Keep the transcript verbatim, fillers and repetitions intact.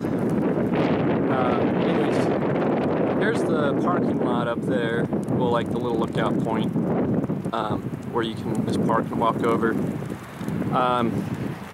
Uh, anyways, there's the parking lot up there. Well, like the little lookout point um, where you can just park and walk over. Um,